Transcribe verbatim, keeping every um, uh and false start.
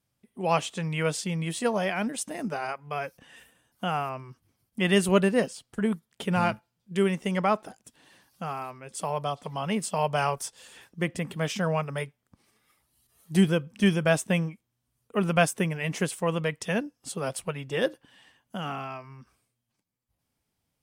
Washington, U S C, and U C L A. I understand that, but um, it is what it is. Purdue cannot mm-hmm. do anything about that. Um, it's all about the money. It's all about the Big Ten commissioner wanting to make do the do the best thing or the best thing in interest for the Big Ten. So that's what he did. Um,